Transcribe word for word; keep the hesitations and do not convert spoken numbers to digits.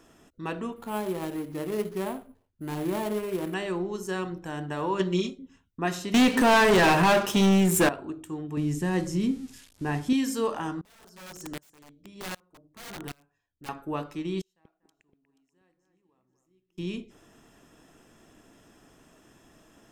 maduka ya rejareja na yale yanayouza mtandaoni, mashirika ya haki za utumbuizaji na hizo ambazo zinasaidia kupanga na kuwakilisha utumbuizaji wa muziki